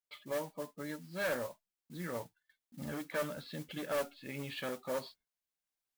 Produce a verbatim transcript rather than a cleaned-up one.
flow for period zero. zero. We can simply add initial cost